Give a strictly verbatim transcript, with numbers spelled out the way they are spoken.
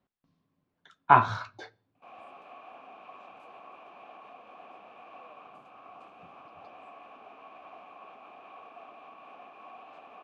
acht,